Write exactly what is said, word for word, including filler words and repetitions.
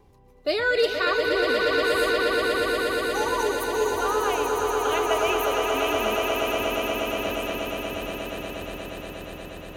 They already have it.